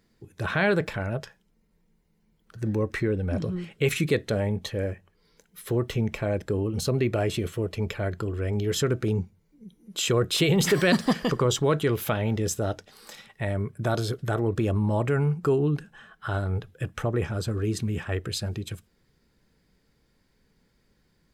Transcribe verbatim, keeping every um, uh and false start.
the higher the carat, the more pure the metal. Mm-hmm. If you get down to fourteen karat gold and somebody buys you a fourteen karat gold ring, you're sort of being shortchanged a bit because what you'll find is that um, that is that will be a modern gold, and it probably has a reasonably high percentage of